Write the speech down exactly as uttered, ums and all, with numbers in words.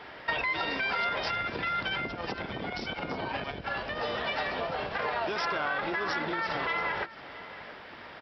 This guy, he lives in Houston.